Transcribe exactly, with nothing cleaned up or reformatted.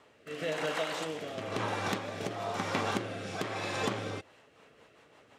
今天的战术呢？